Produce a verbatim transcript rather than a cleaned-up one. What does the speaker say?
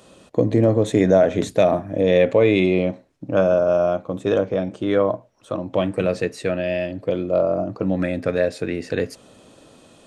Continua così, dai, ci sta. E poi eh, considera che anch'io sono un po' in quella sezione, in quel, in quel momento adesso di selezione.